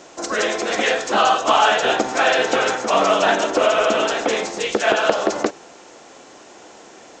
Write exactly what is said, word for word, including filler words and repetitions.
Bring the gift of Ireland treasure, coral and the pearl and pink seashell.